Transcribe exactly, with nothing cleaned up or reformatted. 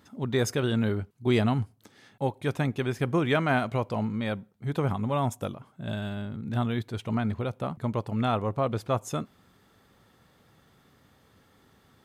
Och det ska vi nu gå igenom. Och jag tänker att vi ska börja med att prata om mer, hur tar vi hand om våra anställda. Eh, det handlar ytterst om människor detta. Vi kommer prata om närvaro på arbetsplatsen.